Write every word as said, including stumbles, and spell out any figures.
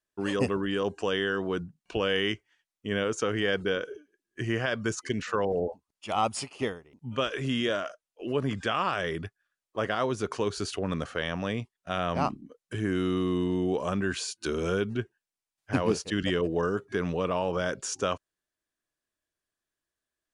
reel-to-reel player would play, you know, so he had to, he had this control. Job security. But he, uh, when he died, like I was the closest one in the family um, yeah. who understood how a studio worked and what all that stuff